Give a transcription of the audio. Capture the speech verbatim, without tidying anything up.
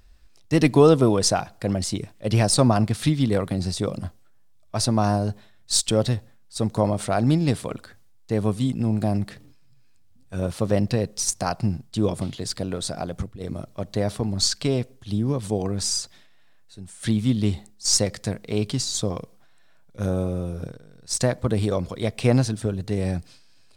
Det er det gode ved U S A, kan man sige, at de har så mange frivillige organisationer, og så meget støtte, som kommer fra almindelige folk. Der hvor vi nogle gange øh, forventer, at staten, de offentlige, skal løse alle problemer, og derfor måske bliver vores sådan, frivillige sektor ikke så øh, stærk på det her område. Jeg kender selvfølgelig, det er